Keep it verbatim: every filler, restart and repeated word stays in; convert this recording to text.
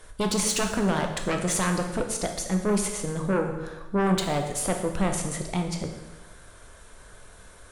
He just struck a light while the sound of footsteps and voices in the hall warned her that several persons had entered.